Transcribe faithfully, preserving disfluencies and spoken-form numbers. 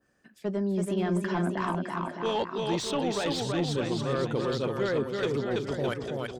for the museum, for the museum comes out. Well, the civil rights movement in America was a very pivotal point.